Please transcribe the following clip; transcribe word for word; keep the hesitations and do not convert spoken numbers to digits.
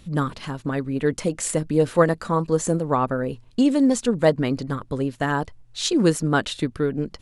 not have my reader take Sepia for an accomplice in the robbery. Even Mister Redmain did not believe that. She was much too prudent.